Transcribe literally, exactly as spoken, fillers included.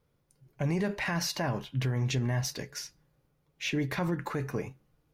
Anita passed out during gymnastics. She recovered quickly.